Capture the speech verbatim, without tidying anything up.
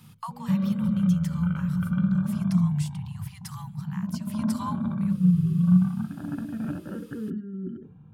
Ook al heb je nog niet die droombaan gevonden, of je droomstudie, of je droomrelatie, of je droomhobby.